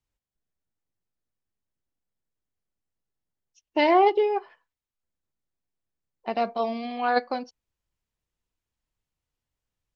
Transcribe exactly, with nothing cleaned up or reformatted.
Sério? Era bom um ar-condicionado.